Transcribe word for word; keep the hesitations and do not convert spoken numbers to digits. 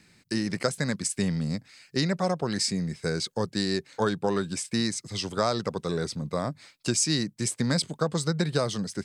ειδικά στην επιστήμη, είναι πάρα πολύ σύνηθες ότι ο υπολογιστής θα σου βγάλει τα αποτελέσματα και εσύ τις τιμές που κάπως δεν ταιριάζουν στη